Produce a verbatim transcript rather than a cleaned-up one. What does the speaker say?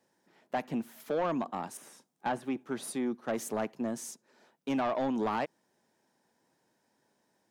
that can form us as we pursue Christ-likeness in our own lives.